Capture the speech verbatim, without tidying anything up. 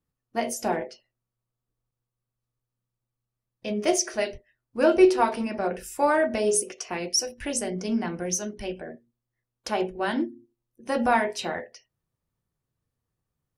Let's start. In this clip, we'll be talking about four basic types of presenting numbers on paper. Type one, the bar chart.